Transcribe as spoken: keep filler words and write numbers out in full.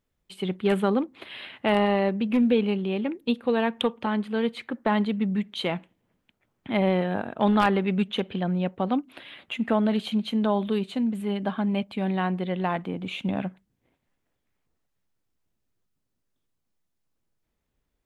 yazalım. Ee, bir gün belirleyelim. İlk olarak toptancılara çıkıp bence bir bütçe, ee, onlarla bir bütçe planı yapalım. Çünkü onlar için içinde olduğu için bizi daha net yönlendirirler diye düşünüyorum.